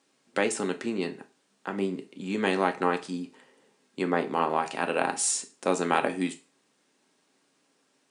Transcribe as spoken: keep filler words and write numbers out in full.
based on opinion. I mean, you may like Nike, your mate might like Adidas. Doesn't matter who's